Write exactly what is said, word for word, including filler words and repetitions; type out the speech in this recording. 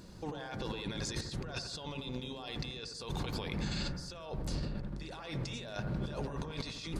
rapidly and that has expressed so many new ideas so quickly. So the idea that we're going to shoot